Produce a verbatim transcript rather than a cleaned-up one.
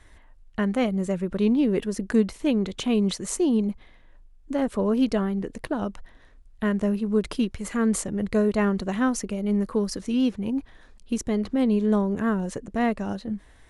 and then, as everybody knew, it was a good thing to change the scene. Therefore he dined at the club, and though he would keep his hansom and go down to the house again in the course of the evening, he spent many long hours at the Beargarden.